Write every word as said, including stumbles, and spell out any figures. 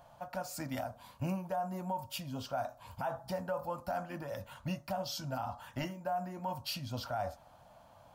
In the name of Jesus Christ. Agenda of untimely death, we cancel now. In the name of Jesus Christ.